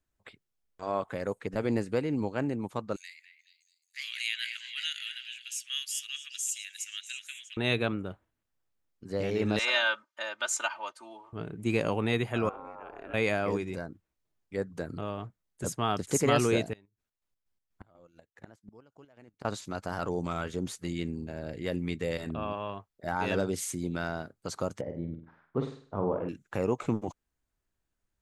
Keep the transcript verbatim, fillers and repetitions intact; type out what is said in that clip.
اوكي. اه كايروكي ده بالنسبه لي المغني المفضل ليا. اه يعني هو انا انا مش بسمعه الصراحه، بس يعني سمعت له كام اغنيه جامده. زي يعني ايه اللي مثلا؟ هي آه، بسرح واتوه. دي جا- اغنيه دي حلوه أوي، اه رايقه قوي دي. جدا جدا. اه. طب تسمع تفتكر بتسمع له ايه يس؟ تاني؟ هقول لك انا بقول لك كل الاغاني بتاعته سمعتها، روما، جيمس دين، آه، يا الميدان، اه آه، على باب جامد. السيما، تذكرة قديم. بص هو الكايروكي